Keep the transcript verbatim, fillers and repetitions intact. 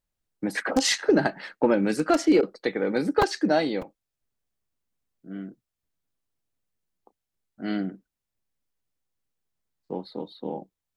難しくない？ごめん、難しいよって言ったけど、難しくないよ。うん。うん。そうそうそう。